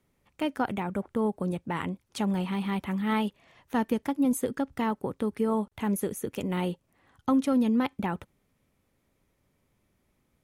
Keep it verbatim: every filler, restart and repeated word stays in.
cách gọi đảo Dokdo của Nhật Bản trong ngày hai mươi hai tháng hai và việc các nhân sự cấp cao của Tokyo tham dự sự kiện này. Ông Cho nhấn mạnh đảo